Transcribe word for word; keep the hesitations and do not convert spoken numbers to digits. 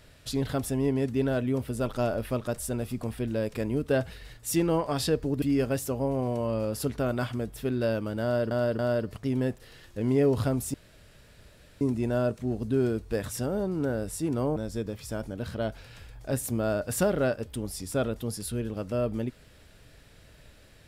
عشرين خمسمية دينار اليوم في الزنقة فلقة تستنى فيكم في الكانيوتا. سينو عشاء بوغ في ريستورون سلطان أحمد في المنار بقيمة مية وخمسين دينار بوغ دو بيرسون. سينو زاد في ساعتنا الأخرى اسمه سارة التونسي، سارة التونسي سهير الغضاب ملك